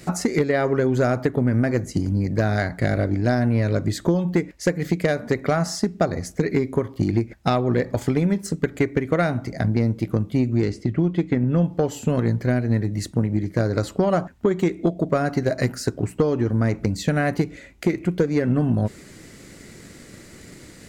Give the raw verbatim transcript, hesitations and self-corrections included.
e le aule usate come magazzini, da Caravillani alla Visconti, sacrificate classi, palestre e cortili, aule off limits perché pericolanti, ambienti contigui a istituti che non possono rientrare nelle disponibilità della scuola poiché occupati da ex custodi ormai pensionati che tuttavia non mollano